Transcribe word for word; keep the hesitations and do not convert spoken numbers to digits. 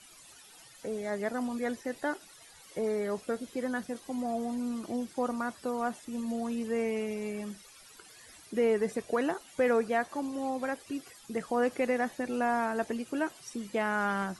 eh, a Guerra Mundial Z, eh, o creo que quieren hacer como un, un formato así muy de, de, de secuela, pero ya como Brad Pitt dejó de querer hacer la, la película, sí ya